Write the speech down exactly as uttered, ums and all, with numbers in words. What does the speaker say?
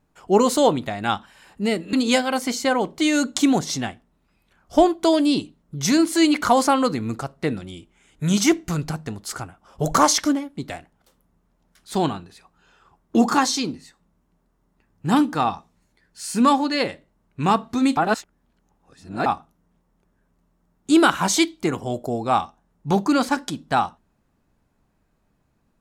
下ろそうみたいな、ね、嫌がらせしてやろうっていう気もしない。本当に純粋にカオサンロードに向かってんのに、にじゅっぷん経ってもつかない。おかしくねみたいな。そうなんですよ。おかしいんですよ。なんか、スマホでマップ見たら、今走ってる方向が、僕のさっき言った、